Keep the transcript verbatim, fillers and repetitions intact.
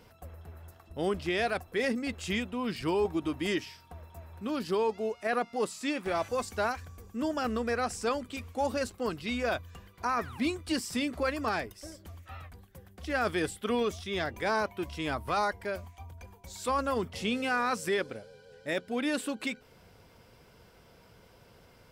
onde era permitido o jogo do bicho. No jogo era possível apostar numa numeração que correspondia a vinte e cinco animais. Tinha avestruz, tinha gato, tinha vaca, só não tinha a zebra. É por isso que